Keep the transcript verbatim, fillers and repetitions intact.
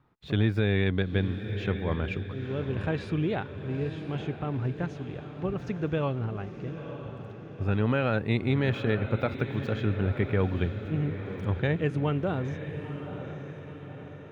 שלי זה בין שבוע מהשוק. ולך יש סוליה, ויש מה שפעם הייתה סוליה. בוא נפסיק לדבר על הנעליים, כן? אז אני אומר, אם יש, פתחת קבוצה של מלקקי אוגרים, אוקיי? As one does.